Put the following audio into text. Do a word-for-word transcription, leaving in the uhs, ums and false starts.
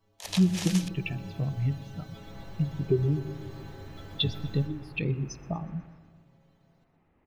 He seemed to transform himself into the wolf just to demonstrate his power.